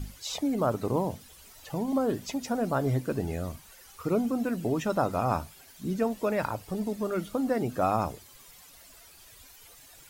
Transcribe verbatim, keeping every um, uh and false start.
침이 마르도록 정말 칭찬을 많이 했거든요. 그런 분들 모셔다가 이 정권의 아픈 부분을 손대니까